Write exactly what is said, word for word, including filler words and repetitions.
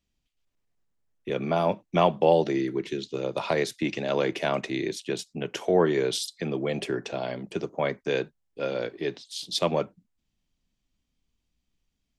Yeah, Mount Mount Baldy, which is the, the highest peak in L A County, is just notorious in the winter time, to the point that uh, it's somewhat